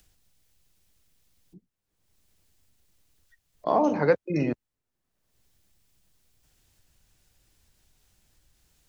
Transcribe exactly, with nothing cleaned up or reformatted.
اه الحاجات دي.